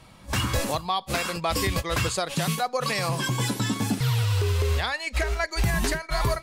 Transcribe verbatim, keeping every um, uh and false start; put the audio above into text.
Mohon maaf lahir dan batin, Keluarga Besar Chandra Borneo. Nyanyikan lagunya Chandra Borneo.